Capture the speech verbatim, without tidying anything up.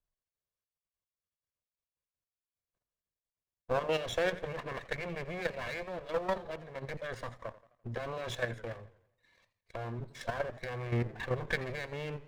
وانا شايف ان احنا محتاجين نبيع لعيبه الاول قبل ما نجيب اي صفقه، ده اللي انا شايفه يعني. فمش عارف يعني احنا ممكن نبيع مين